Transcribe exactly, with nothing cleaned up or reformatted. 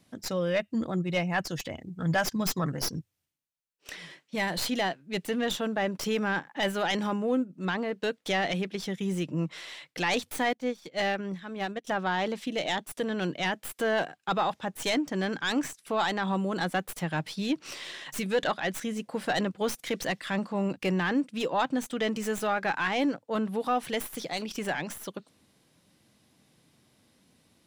zu retten und wiederherzustellen. Und das muss man wissen. Ja, Sheila, jetzt sind wir schon beim Thema. Also ein Hormonmangel birgt ja erhebliche Risiken. Gleichzeitig ähm, haben ja mittlerweile viele Ärztinnen und Ärzte, aber auch Patientinnen Angst vor einer Hormonersatztherapie. Sie wird auch als Risiko für eine Brustkrebserkrankung genannt. Wie ordnest du denn diese Sorge ein und worauf lässt sich eigentlich diese Angst zurück?